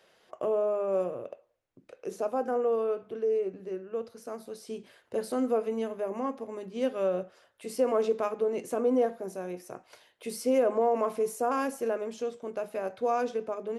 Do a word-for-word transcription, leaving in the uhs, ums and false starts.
Euh, Ça va dans le- les- les- l'autre sens aussi. Personne va venir vers moi pour me dire, euh, tu sais, moi j'ai pardonné. Ça m'énerve quand ça arrive, ça. Tu sais, euh, moi on m'a fait ça, c'est la même chose qu'on t'a fait à toi, je l'ai pardonné.